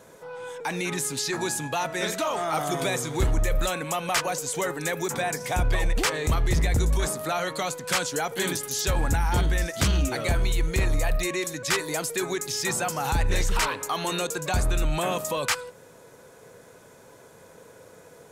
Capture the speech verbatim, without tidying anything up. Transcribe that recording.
I needed some shit with some bop in it. Let's go. I flew past the whip with that blunt in my mouth, watched it swerving. That whip had a cop in it. My bitch got good pussy, fly her across the country. I finished the show and I hop in it. I got me a milli, I did it legitly. I'm still with the shits, I'm a hot nigga. I'm unorthodox than a motherfucker.